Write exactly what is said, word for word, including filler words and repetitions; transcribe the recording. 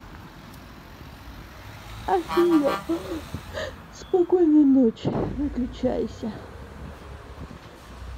Афина, спокойной ночи, выключайся.